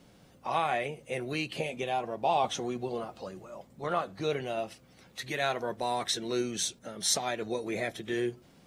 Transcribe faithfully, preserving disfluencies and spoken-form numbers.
I and we can't get out of our box, or we will not play well. We're not good enough to get out of our box and lose um, sight of what we have to do.